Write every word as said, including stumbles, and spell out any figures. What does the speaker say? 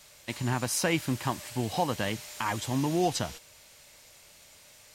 they can have a safe and comfortable holiday out on the water.